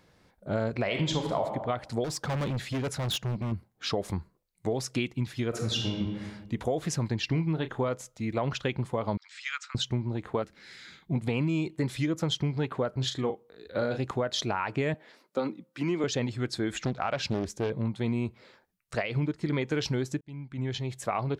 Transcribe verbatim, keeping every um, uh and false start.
äh, Leidenschaft aufgebracht, was kann man in vierundzwanzig Stunden schaffen? Was geht in vierundzwanzig Stunden? Die Profis haben den Stundenrekord, die Langstreckenfahrer haben den vierundzwanzig-Stunden-Rekord. Und wenn ich den vierundzwanzig-Stunden-Rekord schla- äh, Rekord schlage, dann bin ich wahrscheinlich über zwölf Stunden auch der Schnellste. Und wenn ich dreihundert Kilometer der Schnellste bin, bin ich wahrscheinlich zweihundert